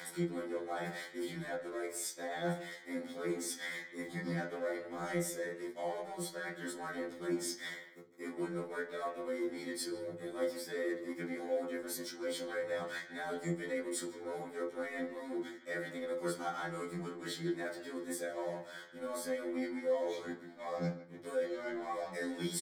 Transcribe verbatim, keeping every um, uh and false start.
people in your life, if you have the right staff in place, if you have the right mindset, if all those factors weren't in place, it wouldn't have worked out the way it needed to. And like you said, it could be a whole different situation right now. Now you've been able to grow your brand, grow everything. And of course, I, I know you would wish you didn't have to deal with this at all. You know what I'm saying? We, we all would. Uh, but at least